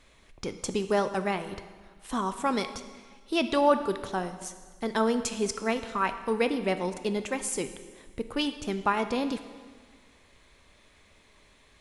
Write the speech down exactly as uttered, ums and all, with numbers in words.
To be well arrayed. Far from it. He adored good clothes, and owing to his great height already revelled in a dress suit, bequeathed him by a dandy